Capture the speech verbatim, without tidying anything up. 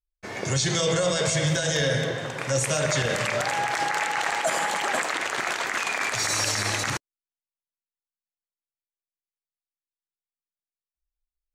Prosimy o brawa i przywitanie na starcie.